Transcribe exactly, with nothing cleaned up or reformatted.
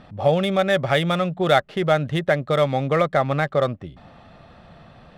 ଭଉଣୀମାନେ ଭାଇମାନଙ୍କୁ ରାକ୍ଷୀ ବାନ୍ଧି ତାଙ୍କର ମଙ୍ଗଳ କାମନା କରନ୍ତି ।